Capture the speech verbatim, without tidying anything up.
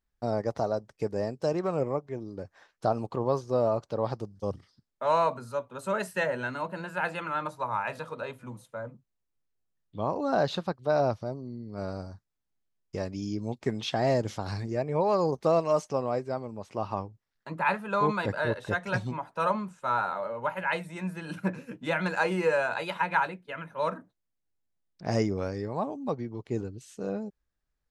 آه جت على قد كده يعني، تقريبا الراجل بتاع الميكروباص ده اكتر واحد اتضر. اه بالظبط، بس هو يستاهل لان هو كان نازل عايز يعمل معايا مصلحه، عايز ياخد اي فلوس، فاهم. ما هو شافك بقى فاهم آه، يعني ممكن مش عارف يعني هو غلطان اصلا وعايز يعمل مصلحة. انت عارف اللي هو لما فكك يبقى فكك. شكلك محترم فواحد عايز ينزل يعمل اي اي حاجه عليك، يعمل حوار. ايوه ايوه، ما هم بيبقوا كده بس.